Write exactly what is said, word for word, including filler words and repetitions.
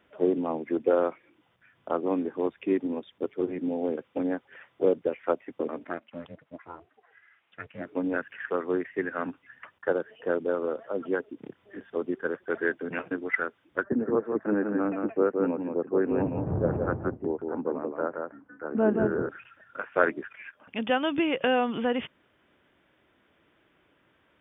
په موجوده از آن لحاظ که مناسبت‌های ما و یکمانی باید در سطح بلندتر تعریف کنند، چون که یکمانی از کشورهای خیلی هم ترقی کرده و از یک اقتصادی ترقی در دنیا میباشد. از این لحاظ باید باید مناسبت‌های ما در سطح بسیار بلندتر در اثر گرفته شد. جناب ظریف